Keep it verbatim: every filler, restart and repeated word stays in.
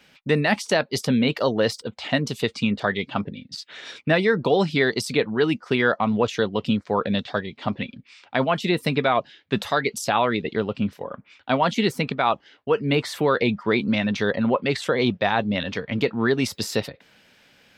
The next step is to make a list of ten to fifteen target companies. Now, your goal here is to get really clear on what you're looking for in a target company. I want you to think about the target salary that you're looking for. I want you to think about what makes for a great manager and what makes for a bad manager and get really specific.